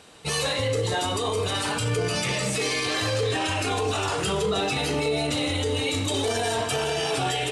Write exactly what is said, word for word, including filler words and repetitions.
La boca que sea la rumba, rumba que tiene.